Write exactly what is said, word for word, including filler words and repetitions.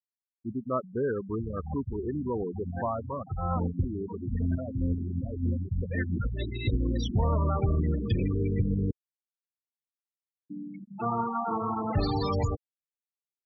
We did not dare bring our trooper any lower than five months for fear that it could happen. There's nothing in this world I wouldn't do.